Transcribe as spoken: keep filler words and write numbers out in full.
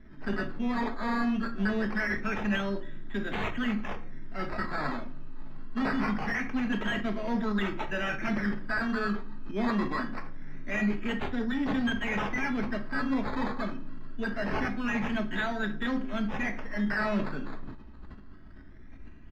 to deploy armed military personnel to the streets of Chicago. This is exactly the type of overreach that our country's founders warned against. And it's the reason that they established a federal system with a separation of powers built on checks and balances.